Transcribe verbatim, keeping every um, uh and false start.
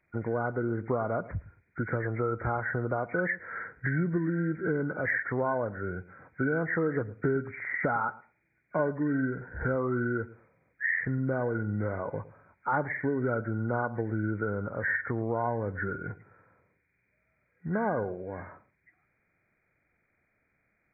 I'm glad that it was brought up because I'm very passionate about this. Do you believe in astrology? The answer is a big, fat, ugly, hairy, smelly no. Absolutely, I do not believe in astrology. No.